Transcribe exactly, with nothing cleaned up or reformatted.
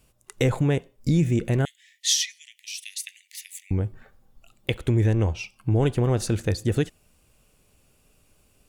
έχουμε ήδη ένα σίγουρο ποσοστό ασθενών που θα βρούμε εκ του μηδενός. Μόνο και μόνο με τις ελ εφ τι. Γι' αυτό και